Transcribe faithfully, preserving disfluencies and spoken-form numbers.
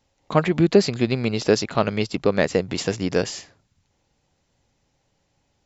contributors including ministers economists diplomats and business leaders